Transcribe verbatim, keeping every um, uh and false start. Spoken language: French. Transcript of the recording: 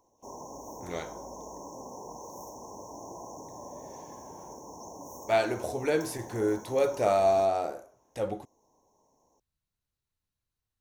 Ouais. Bah, le problème, c'est que toi, t'as, t'as beaucoup